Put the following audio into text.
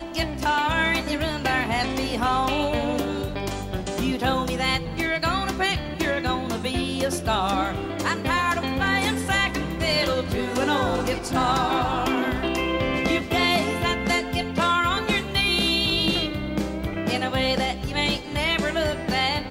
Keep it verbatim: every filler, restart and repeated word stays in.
Guitar in your room, our happy home. You told me that you're gonna pick, you're gonna be a star. I'm tired of playing second fiddle to an old guitar. You gaze at that guitar on your knee in a way that you ain't never looked at